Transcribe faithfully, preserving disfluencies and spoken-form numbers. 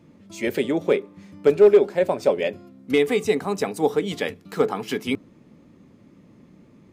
学费优惠，本周六开放校园，免费健康讲座和义诊，课堂试听。